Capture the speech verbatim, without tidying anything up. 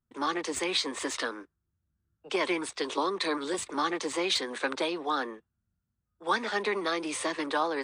Monetization system. Get instant long-term list monetization from day one. one hundred ninety-seven dollars